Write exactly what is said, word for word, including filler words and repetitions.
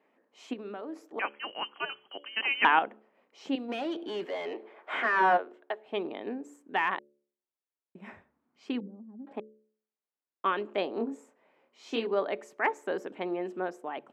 She most likely loud. She may even have opinions that she will have opinions on things. She will express those opinions most likely